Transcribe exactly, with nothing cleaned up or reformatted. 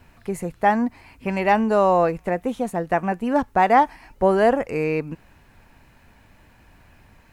que se están generando estrategias alternativas para poder... Eh,